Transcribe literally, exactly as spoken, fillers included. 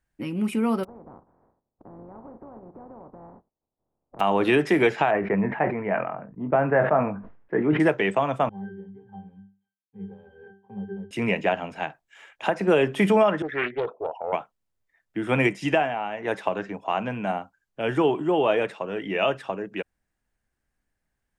那个木须肉的味道。嗯，你要会做，你教教我呗。啊，我觉得这个菜简直太经典了。一般在饭，在尤其在北方的饭馆里边，经常能那个碰到这种经典家常菜。它这个最重要的就是一个火候啊，比如说那个鸡蛋啊，要炒的挺滑嫩呐、呃，肉肉啊要炒的也要炒的比较。